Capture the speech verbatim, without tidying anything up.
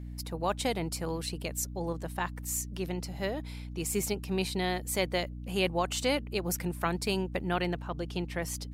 to watch it until she gets all of the facts given to her. The Assistant Commissioner said that he had watched it. It was confronting, but not in the public interest